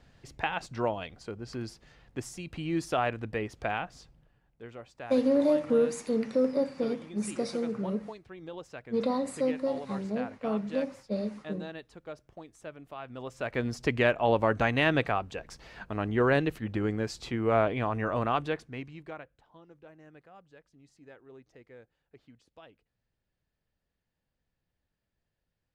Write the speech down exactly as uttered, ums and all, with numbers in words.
pass drawing. So this is the C P U side of the base pass. There's our static. Regular groups include a fake discussion group, Vidal circle, and a public fake group. And then it took us zero point seven five milliseconds to get all of our dynamic objects. And on your end, if you're doing this to uh, you know, on your own objects, maybe you've got a ton of dynamic objects, and you see that really take a, a huge spike.